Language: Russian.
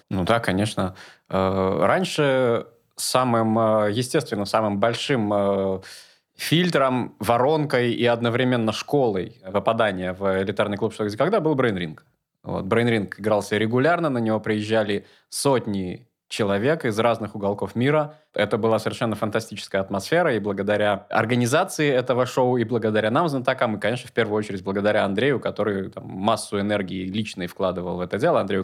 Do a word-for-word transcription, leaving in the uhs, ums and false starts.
Ну да, конечно. Раньше самым, естественно, самым большим фильтром, воронкой и одновременно школой попадания в элитарный клуб «Что, где, когда» был Brain Ring. Вот, Brain Ring игрался регулярно, на него приезжали сотни человек из разных уголков мира. Это была совершенно фантастическая атмосфера, и благодаря организации этого шоу, и благодаря нам, знатокам, и, конечно, в первую очередь благодаря Андрею, который там, массу энергии личной вкладывал в это дело. Андрею